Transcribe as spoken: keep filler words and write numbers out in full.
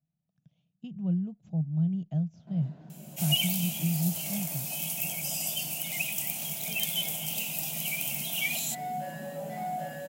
It will look for money elsewhere, starting with English visa.